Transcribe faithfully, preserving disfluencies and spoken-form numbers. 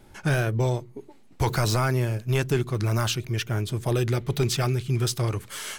bo pokazanie nie tylko dla naszych mieszkańców, ale i dla potencjalnych inwestorów,